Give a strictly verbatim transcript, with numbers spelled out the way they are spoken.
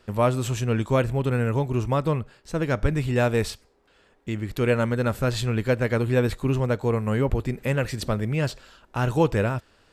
βάζοντας το συνολικό αριθμό των ενεργών κρουσμάτων στα δεκαπέντε χιλιάδες. Η Βικτόρια αναμένεται να φτάσει συνολικά τα εκατό χιλιάδες κρούσματα κορονοϊού από την έναρξη της πανδημίας αργότερα,